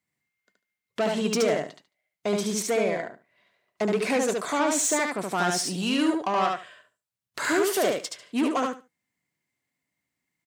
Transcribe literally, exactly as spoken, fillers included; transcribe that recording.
But he did, and he's there. And because of Christ's sacrifice, you are perfect. You are